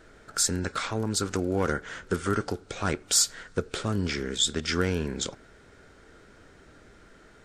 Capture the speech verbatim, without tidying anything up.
in the columns of the water, the vertical pipes, the plungers, the drains,